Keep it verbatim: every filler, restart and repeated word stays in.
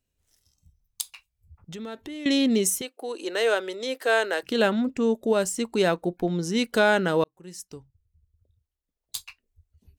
Jumapili ni siku inayoaminika na kila mtu kuwa siku ya kupumzika na Wakristo.